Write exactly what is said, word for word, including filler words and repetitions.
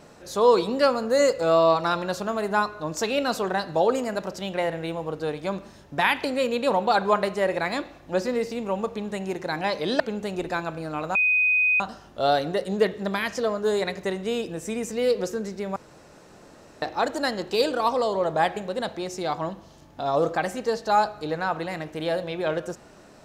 So இங்கே வந்து நான் முன்ன சொன்ன மாதிரி தான் ஒன்ஸ் அகைன் நான் சொல்கிறேன், பவுலிங் எந்த பிரச்சனையும் கிடையாது ரெண்டு டீமை பொறுத்த வரைக்கும். பேட்டிங்கை இன்னி டீம் ரொம்ப அட்வான்டேஜாக இருக்கிறாங்க, வெஸ்ட் இண்டீஸ் டீம் ரொம்ப பின்தங்கி இருக்கிறாங்க, எல்லாம் பின்தங்கி இருக்காங்க. அப்படிங்கிறதுனால தான் இந்த இந்த இந்த மேட்ச்சில் வந்து எனக்கு தெரிஞ்சு இந்த சீரீஸ்லேயே வெஸ்ட் இண்டீஸ் டீம். அடுத்து நான் இங்கே கே எல் ராகுல் அவரோட பேட்டிங் பற்றி நான் பேசி ஆகணும். அவர் கடைசி டெஸ்ட்டா இல்லைனா அப்படிலாம் எனக்கு தெரியாது, மேபி அடுத்து